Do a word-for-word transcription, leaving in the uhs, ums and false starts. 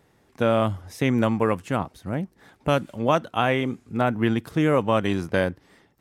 the same number of jobs, right? But what I'm not really clear about is that